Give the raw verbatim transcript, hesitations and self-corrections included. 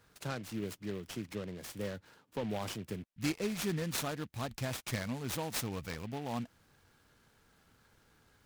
Times U S Bureau Chief joining us there from Washington. The Asian Insider Podcast channel is also available on